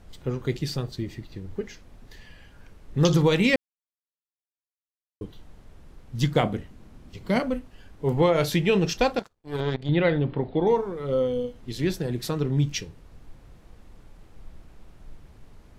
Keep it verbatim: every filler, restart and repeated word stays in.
Скажу, какие санкции эффективны. Хочешь? На дворе декабрь. Декабрь. В Соединенных Штатах генеральный прокурор, известный Александр Митчелл.